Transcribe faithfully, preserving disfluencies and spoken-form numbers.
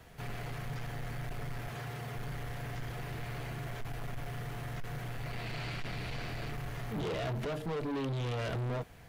Yeah, definitely uh, I'm not